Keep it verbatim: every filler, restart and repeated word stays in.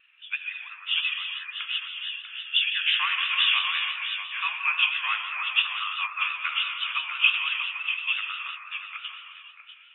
So you're trying to decide, how much do I want to earn? How much do I want to earn?